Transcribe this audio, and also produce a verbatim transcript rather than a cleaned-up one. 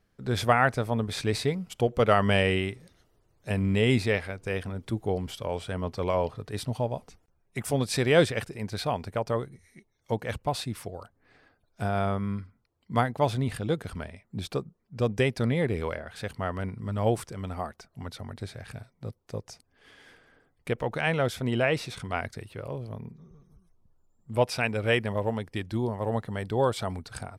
de zwaarte van de beslissing. Stoppen daarmee en nee zeggen tegen een toekomst als hematoloog, dat is nogal wat. Ik vond het serieus echt interessant. Ik had er ook, ook echt passie voor. Um, maar ik was er niet gelukkig mee. Dus dat, dat detoneerde heel erg, zeg maar, mijn, mijn hoofd en mijn hart, om het zo maar te zeggen. Dat, dat... Ik heb ook eindeloos van die lijstjes gemaakt, weet je wel. Van, wat zijn de redenen waarom ik dit doe en waarom ik ermee door zou moeten gaan?